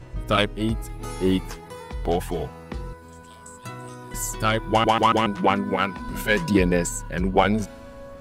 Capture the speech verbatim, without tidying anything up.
type eight eight four four. Type one one one one one preferred D N S and one